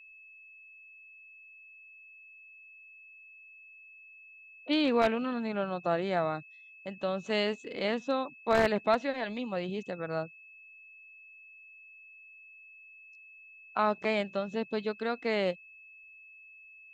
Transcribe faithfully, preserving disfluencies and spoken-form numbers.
Sí, igual uno no ni lo notaría, va. Entonces, eso, pues el espacio es el mismo, dijiste, ¿verdad? Ah, ok, entonces, pues yo creo que